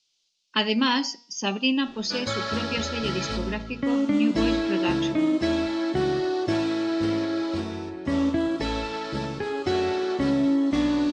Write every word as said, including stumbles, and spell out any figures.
Además, Sabrina posee su propio sello discográfico New Voice Production.